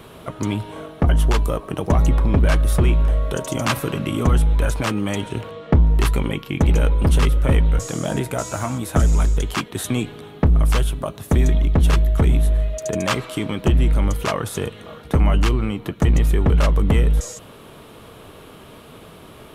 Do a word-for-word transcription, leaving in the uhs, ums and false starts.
For me, I just woke up and the walkie put me back to sleep. thirteen hundred for the Dior's, but that's nothing major. This gon' make you get up and chase paper. The baddies got the homies hype like they keep the sneak. I'm fresh about the field, you can check the cleats. The next Cuban three D coming flower set. Tell my jeweler need to pin it filled with all baguettes.